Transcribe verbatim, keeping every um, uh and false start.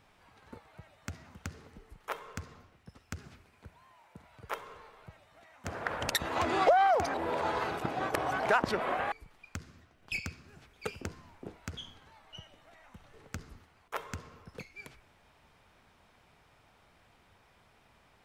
Gotcha.